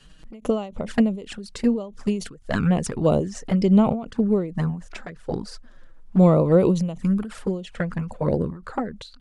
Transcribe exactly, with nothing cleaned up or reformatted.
Nikolai Parfenovitch was too well pleased with them as it was, and did not want to worry them with trifles. Moreover, it was nothing but a foolish drunken quarrel over cards.